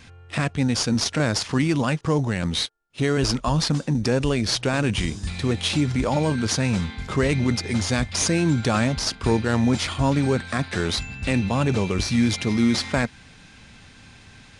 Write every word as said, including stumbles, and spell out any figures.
happiness and stress-free life programs. Here is an awesome and deadly strategy to achieve the all of the same. Craig Wood's Exact Same Diets program, which Hollywood actors and bodybuilders use to lose fat.